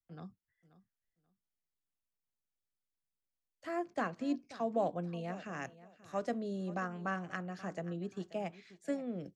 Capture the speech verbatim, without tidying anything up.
เนาะถ้าจากที่เขาบอกวันนี้อะค่ะเขาจะมีบางบางอันน่ะค่ะจะมีวิธีแก้ซึ่ง